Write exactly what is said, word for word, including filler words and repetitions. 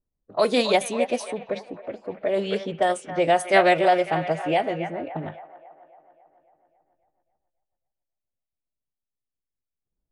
Oye, y así de que súper, súper, súper viejitas, ¿llegaste a ver la de Fantasía de Disney o no?